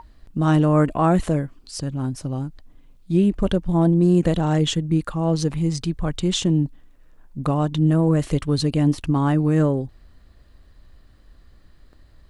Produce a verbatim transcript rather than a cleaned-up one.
My lord Arthur, said Launcelot, ye put upon me that I should be cause of his departition. God knoweth it was against my will.